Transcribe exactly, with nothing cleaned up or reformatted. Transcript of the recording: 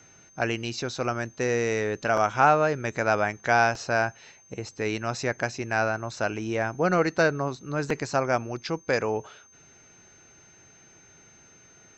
Al inicio solamente trabajaba y me quedaba en casa, este, y no hacía casi nada, no salía. Bueno, ahorita no, no es de que salga mucho, pero